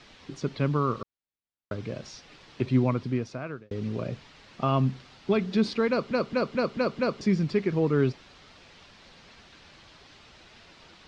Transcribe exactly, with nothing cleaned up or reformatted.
September, or, I guess, if you want it to be a Saturday anyway. Um, like just straight up, nope, nope, nope, nope, nope. Season ticket holders